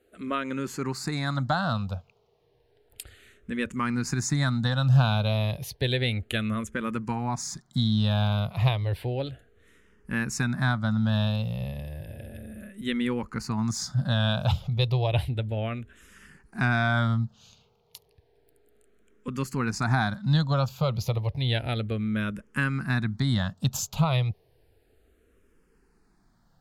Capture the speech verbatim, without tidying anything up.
Magnus Rosén Band. Ni vet Magnus Rosén, det är den här eh, spelevinkeln. Han spelade bas i eh, Hammerfall. Eh, sen även med eh, Jimmy Åkessons eh, bedårande barn. Eh, och då står det så här: nu går det att förbeställa vårt nya album med M R B. It's time